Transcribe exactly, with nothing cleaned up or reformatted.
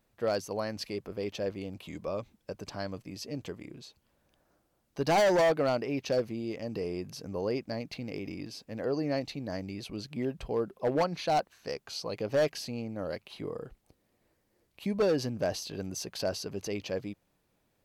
characterize the landscape of H I V in Cuba at the time of these interviews. The dialogue around H I V and AIDS in the late nineteen eighties and early nineteen nineties was geared toward a one-shot fix, like a vaccine or a cure. Cuba is invested in the success of its H I V